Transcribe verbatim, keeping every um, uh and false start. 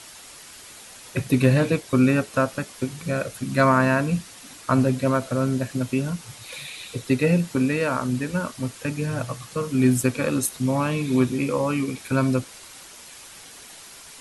اتجاهات الكلية بتاعتك في الج- في الجامعة يعني، عندك جامعة حلوان اللي احنا فيها. اتجاه الكلية عندنا متجهة أكتر للذكاء الاصطناعي وال إيه آي والكلام ده.